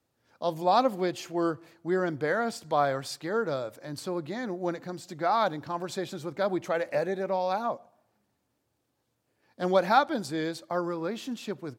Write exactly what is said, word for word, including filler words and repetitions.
a lot of which we're, we're embarrassed by or scared of. And so again, when it comes to God and conversations with God, we try to edit it all out. And what happens is our relationship with